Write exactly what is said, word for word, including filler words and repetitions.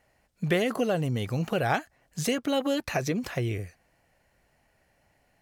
बे गलानि मैगंफोरा जेब्लाबो थाजिम थायो।